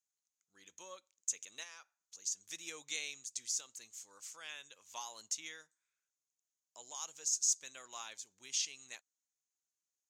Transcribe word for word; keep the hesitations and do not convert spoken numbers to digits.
read a book, take a nap, play some video games, do something for a friend, volunteer. A lot of us spend our lives wishing that